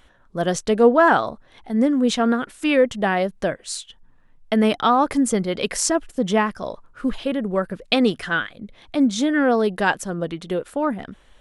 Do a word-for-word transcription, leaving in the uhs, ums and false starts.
Let us dig a well, and then we shall not fear to die of thirst." And they all consented except the jackal, who hated work of any kind, and generally got somebody to do it for him.